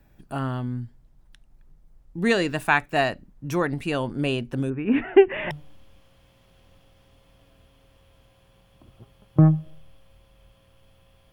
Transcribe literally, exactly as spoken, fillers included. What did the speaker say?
um, really the fact that Jordan Peele made the movie.